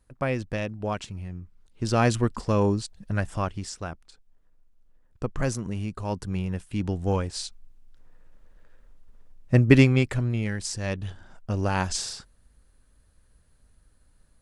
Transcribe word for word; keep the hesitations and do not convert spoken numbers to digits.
by his bed, watching him. His eyes were closed, and I thought he slept. But presently he called to me in a feeble voice, and bidding me come near, said, "Alas,